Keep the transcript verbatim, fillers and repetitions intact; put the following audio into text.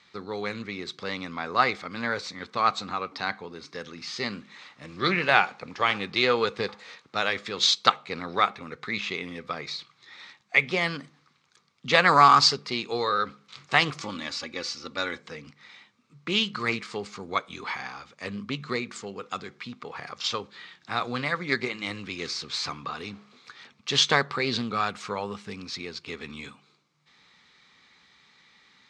the role envy is playing in my life. I'm interested in your thoughts on how to tackle this deadly sin and root it out. I'm trying to deal with it, but I feel stuck in a rut. I would appreciate any advice. Again, generosity or thankfulness, I guess, is a better thing. Be grateful for what you have and be grateful what other people have. So uh, whenever you're getting envious of somebody, just start praising God for all the things he has given you.